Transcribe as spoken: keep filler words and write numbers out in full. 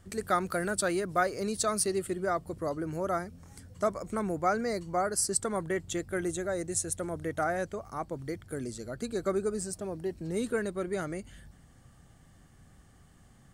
काम करना चाहिए। बाय एनी चांस यदि फिर भी आपको प्रॉब्लम हो रहा है तब अपना मोबाइल में एक बार सिस्टम अपडेट चेक कर लीजिएगा। यदि सिस्टम अपडेट आया है तो आप अपडेट कर लीजिएगा, ठीक है। कभी कभी सिस्टम अपडेट नहीं करने पर भी हमें